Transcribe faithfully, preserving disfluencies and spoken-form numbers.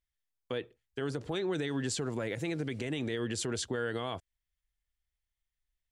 But there was a point where they were just sort of like, I think at the beginning, they were just sort of squaring off.